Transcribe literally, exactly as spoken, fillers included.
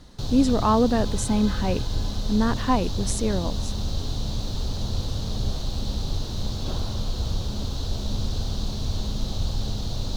These were all about the same height, and that height was Cyril's.